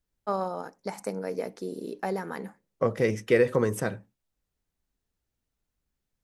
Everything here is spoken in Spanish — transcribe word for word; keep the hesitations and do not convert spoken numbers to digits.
Oh, las tengo ya aquí a la mano. Ok, ¿quieres comenzar?